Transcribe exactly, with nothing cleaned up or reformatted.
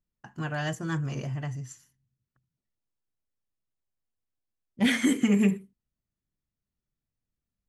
Me regalas unas medias, gracias.